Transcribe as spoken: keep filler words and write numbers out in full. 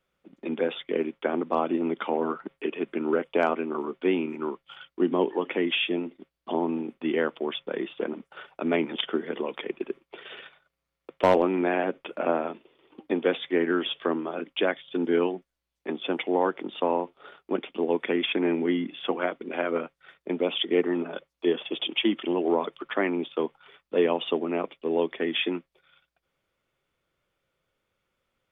investigated, found a body in the car. It had been wrecked out in a ravine in a remote location on the Air Force Base, and a maintenance crew had located it. Following that, uh, investigators from uh, Jacksonville in Central Arkansas went to the location, and we so happened to have an investigator and the, the assistant chief in Little Rock for training, so they also went out to the location.